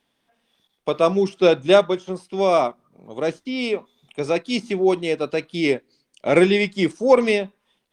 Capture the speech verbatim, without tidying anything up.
потому что для большинства в России казаки сегодня это такие ролевики в форме,